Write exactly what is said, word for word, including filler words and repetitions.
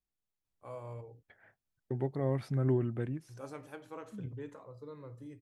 اه. وبكره ارسنال والباريس. انت اصلا بتحب تتفرج في البيت على طول لما بتيجي